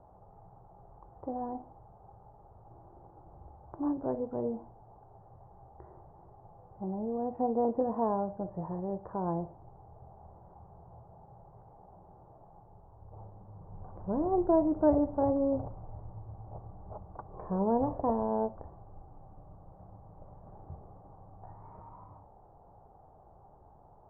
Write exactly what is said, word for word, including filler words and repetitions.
Did I? Come on, birdie, birdie. I know you want to try and get into the house and say hi to Kai. Come on, birdie, birdie, birdie. Come on out.